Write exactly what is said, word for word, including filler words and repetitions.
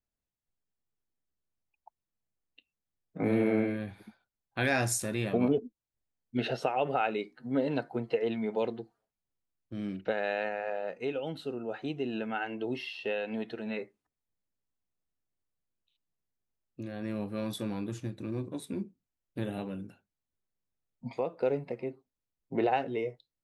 أه حاجة على السريع بقى. ومش هصعبها عليك بما انك كنت علمي برضو. مم. فايه العنصر الوحيد اللي ما عندهوش نيوترونات؟ يعني هو في عنصر ما عندوش نيوترونات أصلا؟ ايه الهبل ده؟ فكر انت كده بالعقل يعني.